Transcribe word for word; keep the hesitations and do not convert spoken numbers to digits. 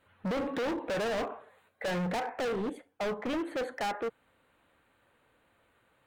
Dubto, però, que en cap país el crim s'escapi